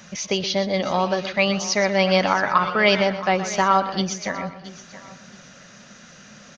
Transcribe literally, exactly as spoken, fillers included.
station, and all the trains serving it are operated by Southeastern.